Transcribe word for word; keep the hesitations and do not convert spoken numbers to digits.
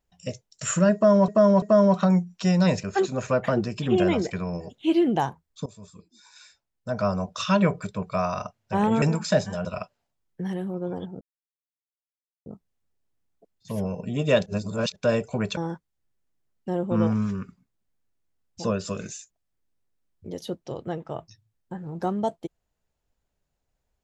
えっと、フライパンは、パンは、パンは関係ないんですけど、普通のフライパンできるみたいなんですけど、いけるんだ。そうそうそう。なんかあの、火力とか、なんかめんどくあさいですね、あれだら。あ、なるほど、なるほど。そそう、家でやって絶対焦げちゃあ、なるう。うほど。ーん。そうです、そうです。じゃあちょっとなんか、あの、頑張って